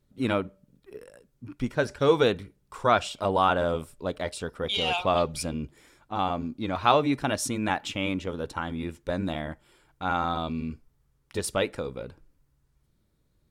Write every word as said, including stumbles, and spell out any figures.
you know, because COVID crushed a lot of like extracurricular yeah. clubs and, um, you know, how have you kind of seen that change over the time you've been there, um, despite COVID?